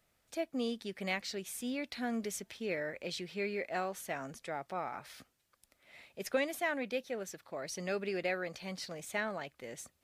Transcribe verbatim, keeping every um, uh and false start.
technique, you can actually see your tongue disappear as you hear your L sounds drop off. It's going to sound ridiculous, of course, and nobody would ever intentionally sound like this,